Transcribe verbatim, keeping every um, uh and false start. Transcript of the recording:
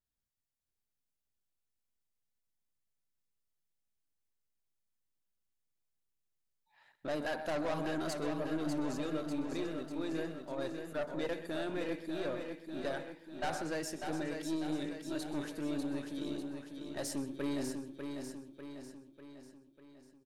Vai estar tá guardando as coisas para ver nos museus da tua empresa depois, né? Ó, foi a primeira câmera aqui, ó. Já, graças a essa câmera aqui, nós construímos aqui essa empresa.